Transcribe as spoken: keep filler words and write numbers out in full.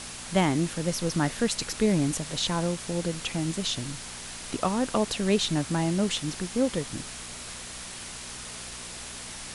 Then, for this was my first experience of the shadow-folded transition, the odd alteration of my emotions bewildered me.